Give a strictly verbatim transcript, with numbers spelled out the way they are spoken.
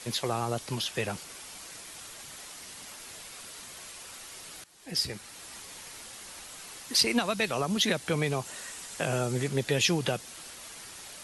penso l'atmosfera. Eh sì. Sì, no, vabbè, no, la musica più o meno eh, mi, mi è piaciuta.